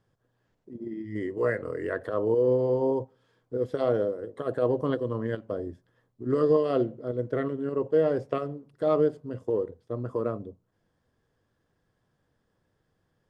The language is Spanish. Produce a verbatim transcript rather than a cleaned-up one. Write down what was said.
Y bueno, y acabó, o sea, acabó con la economía del país. Luego, al, al entrar en la Unión Europea, están cada vez mejor, están mejorando.